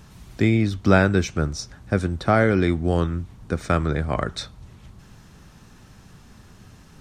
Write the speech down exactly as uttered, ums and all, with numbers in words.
These blandishments have entirely won the family heart.